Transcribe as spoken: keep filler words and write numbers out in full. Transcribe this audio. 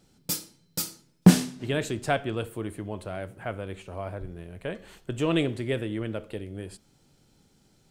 You can actually tap your left foot if you want to have, have that extra hi-hat in there, okay? But joining them together, you end up getting this.